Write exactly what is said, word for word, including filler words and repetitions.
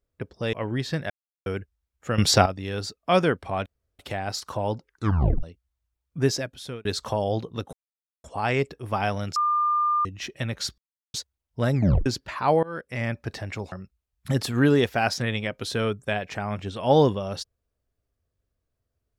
to play a recent episode from Saadia's other podcast called This episode is called The Quiet Violence and explores language's power and potential harm. It's really a fascinating episode that challenges all of us